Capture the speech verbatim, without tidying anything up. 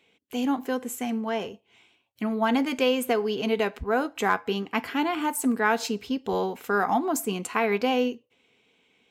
they don't feel the same way. And one of the days that we ended up rope dropping, I kind of had some grouchy people for almost the entire day.